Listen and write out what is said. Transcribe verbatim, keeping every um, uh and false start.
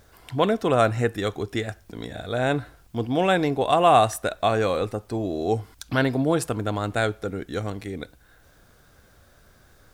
Moni tulee aina heti joku tietty mieleen, mutta mulle ei niinku ala-asteajoilta tuu. Mä en niinku muista, mitä mä oon täyttänyt johonkin